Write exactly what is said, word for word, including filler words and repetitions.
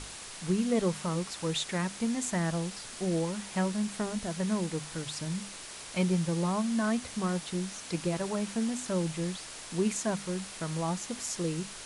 We little folks were strapped in the saddles or held in front of an older person, and in the long night marches to get away from the soldiers, we suffered from loss of sleep,